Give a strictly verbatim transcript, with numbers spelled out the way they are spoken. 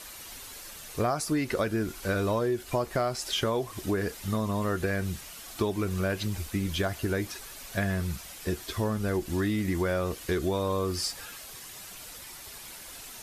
Last week I did a live podcast show with none other than Dublin legend The Ejaculate, and it turned out really well. It was